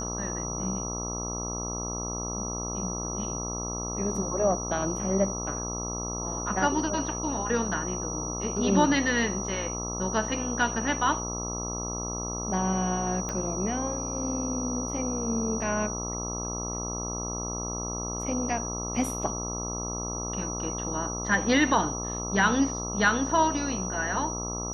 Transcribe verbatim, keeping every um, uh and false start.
썼어야 되는데 이 부분이 이거 좀 어려웠다. 안 잘 냈다. 어, 아까보다는 조금 어려운 난이도로 이- 음. 이번에는 이제 너가 생각을 해봐. 나 그러면 생각 생각했어. 오케이 오케이 좋아. 자 일 번 양, 양서류인가요?